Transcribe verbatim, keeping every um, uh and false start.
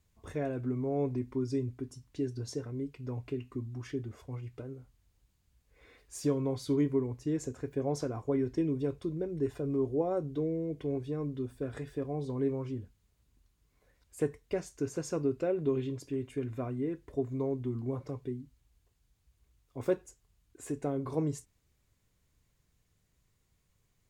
préalablement déposer une petite pièce de céramique dans quelques bouchées de frangipane. Si on en sourit volontiers, cette référence à la royauté nous vient tout de même des fameux rois dont on vient de faire référence dans l'Évangile. Cette caste sacerdotale d'origine spirituelle variée, provenant de lointains pays. En fait, c'est un grand mystère.